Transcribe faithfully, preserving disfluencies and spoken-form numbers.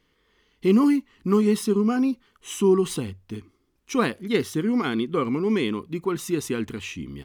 E noi, noi esseri umani, solo sette. Cioè gli esseri umani dormono meno di qualsiasi altra scimmia.